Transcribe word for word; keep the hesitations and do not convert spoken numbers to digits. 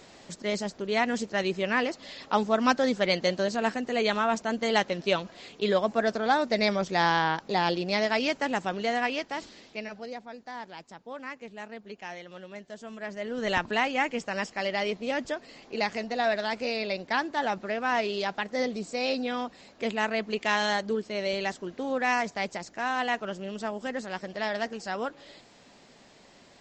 postres asturianos y tradicionales a un formato diferente, entonces a la gente le llama bastante la atención. Y luego por otro lado tenemos la, la línea de galletas, la familia de galletas, que no podía faltar la chapona, que es la réplica del monumento Sombras de Luz de la playa, que está en la escalera dieciocho, y la gente la verdad que le encanta, la prueba, y aparte del diseño, que es la réplica dulce de la escultura, está hecha a escala, con los mismos agujeros, a la gente la verdad que el sabor